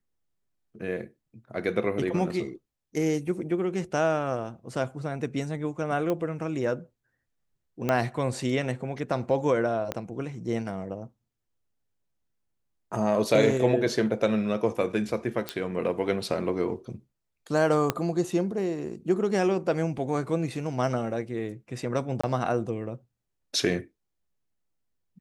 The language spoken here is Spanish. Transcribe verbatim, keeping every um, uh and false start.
Eh, ¿a qué te Es referís con como eso? que eh, yo, yo creo que está, o sea, justamente piensan que buscan algo, pero en realidad una vez consiguen es como que tampoco era, tampoco les llena, ¿verdad? Ah, o sea, es como que Eh, siempre están en una constante insatisfacción, ¿verdad? Porque no saben lo que buscan. claro, como que siempre, yo creo que es algo también un poco de condición humana, ¿verdad? Que, que siempre apunta más alto, ¿verdad? Sí.